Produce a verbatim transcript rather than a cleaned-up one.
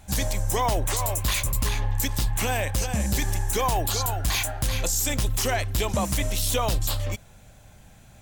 fifty rolls, fifty plans, fifty goals. A single track, done about fifty shows.